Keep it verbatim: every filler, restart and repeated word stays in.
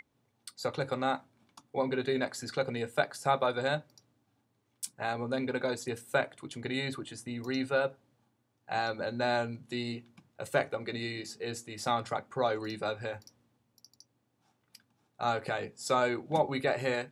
So I'll click on that. What I'm going to do next is click on the Effects tab over here. Um, I'm then going to go to the effect which I'm going to use, which is the reverb. Um, and then the effect that I'm going to use is the Soundtrack Pro reverb here. Okay, so what we get here